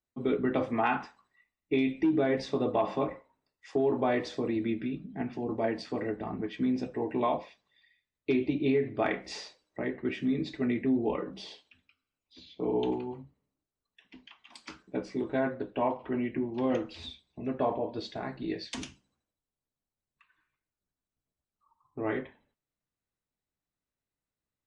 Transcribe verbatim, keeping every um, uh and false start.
a bit, bit of math. eighty bytes for the buffer, four bytes for E B P, and four bytes for return, which means a total of eighty-eight bytes, right? Which means twenty-two words. So let's look at the top twenty-two words on the top of the stack E S P, right?